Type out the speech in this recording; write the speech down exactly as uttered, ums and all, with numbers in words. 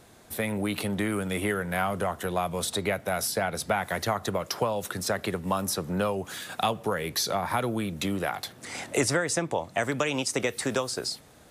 Thing we can do in the here and now, Doctor Labos, to get that status back. I talked about twelve consecutive months of no outbreaks. Uh, how do we do that? It's very simple. Everybody needs to get two doses.